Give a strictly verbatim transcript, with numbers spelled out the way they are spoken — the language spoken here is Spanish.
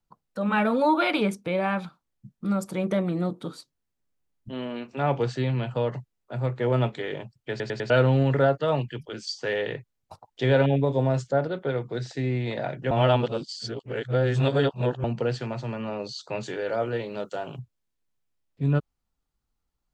tomar un Uber y esperar unos treinta minutos. Mm, no, pues sí, mejor, mejor que bueno que, que se esperaron un rato, aunque pues eh, llegaron un poco más tarde, pero pues sí, ah, yo ahora pues, pues, no veo por un precio más o menos considerable y no tan, y no